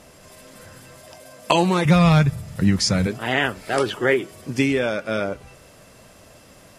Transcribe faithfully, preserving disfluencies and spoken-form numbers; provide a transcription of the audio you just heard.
Oh my God! Are you excited? I am. That was great. The uh, uh,